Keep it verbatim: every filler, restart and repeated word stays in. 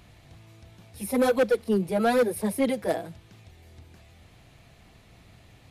貴様ごときに邪魔などさせるか。